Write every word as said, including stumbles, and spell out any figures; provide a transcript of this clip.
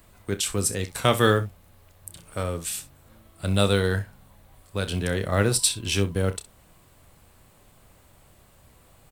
which was a cover of another legendary artist, Gilberto